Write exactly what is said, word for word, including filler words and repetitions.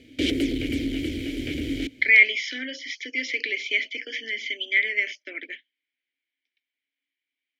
Realizó los estudios eclesiásticos en el Seminario de Astorga.